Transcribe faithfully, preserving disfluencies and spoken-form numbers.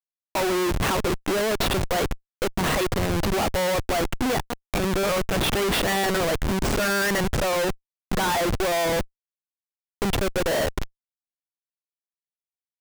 always how they feel. It's just like it's a heightened level of like yeah, anger or frustration or like concern, and so guys will interpret it